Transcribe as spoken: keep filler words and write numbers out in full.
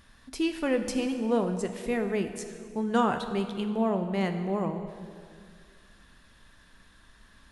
T for obtaining loans at fair rates will not make immoral men moral.